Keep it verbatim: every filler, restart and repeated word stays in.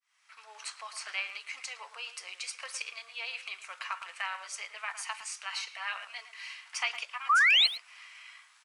water bottle in. You can do what we do, just put it in in the evening for a couple of hours, let the rats have a splash about and then take it out again.